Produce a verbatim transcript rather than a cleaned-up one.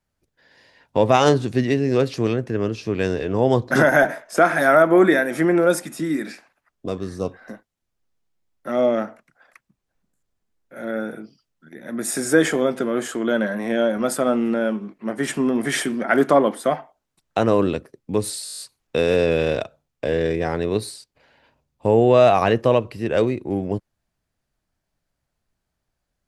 هو فعلا في فيديو دلوقتي شغلانه اللي ملوش شغلانه، لان هو مطلوب. صح، يعني انا بقول يعني في منه ناس كتير. ما بالظبط. اه. آه، بس ازاي شغلانه ملوش شغلانه؟ يعني هي مثلا آه، مفيش مفيش عليه طلب، صح؟ انا اقول لك بص، آه آه يعني بص، هو عليه طلب كتير قوي